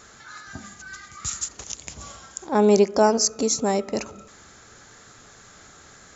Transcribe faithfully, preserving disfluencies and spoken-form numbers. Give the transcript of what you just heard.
американский снайпер